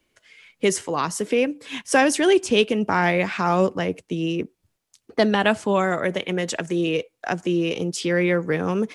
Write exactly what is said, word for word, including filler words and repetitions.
his philosophy. So I was really taken by how like the the metaphor or the image of the of the interior room